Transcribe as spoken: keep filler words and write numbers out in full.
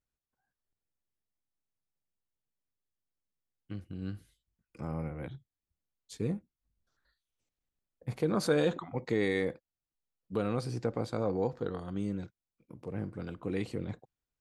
Ujú. Ahora a ver. ¿Sí? Es que no sé, es como que, bueno, no sé si te ha pasado a vos, pero a mí en el, por ejemplo, en el colegio, en la escuela,